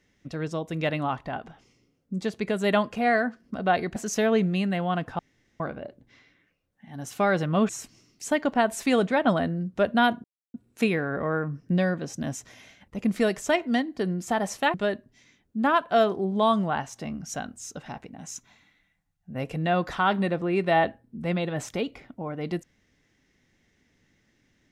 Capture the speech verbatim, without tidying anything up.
to result in getting locked up. Just because they don't care about your necessarily mean they want to cause more of it. And as far as emotions, psychopaths feel adrenaline, but not fear or nervousness. They can feel excitement and satisfaction, but not a long-lasting sense of happiness. They can know cognitively that they made a mistake or they did